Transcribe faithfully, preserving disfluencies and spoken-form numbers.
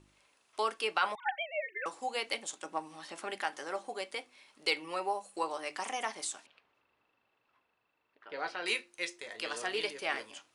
porque vamos a hacer los juguetes, nosotros vamos a ser fabricantes de los juguetes del nuevo juego de carreras de Sonic. Que va a salir este año. Que va a salir este año.